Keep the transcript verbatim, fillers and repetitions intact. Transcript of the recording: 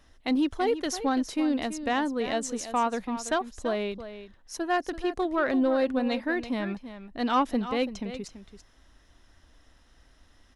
And he played, and he this, played one this one tune as badly as, as his father as his himself, himself played, played, so that so the people, that the people were annoyed when they heard him, him and often and begged, often him begged to. Him to